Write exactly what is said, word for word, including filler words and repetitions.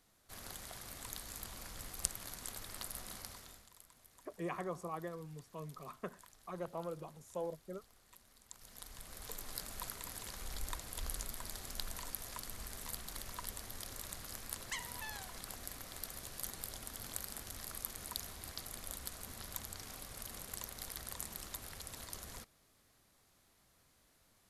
هي حاجه بصراحه جايه من المستنقع. حاجه اتعملت بعد الثوره كده.